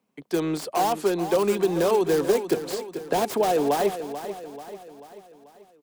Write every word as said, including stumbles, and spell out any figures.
Victims often don't even know they're victims. That's why life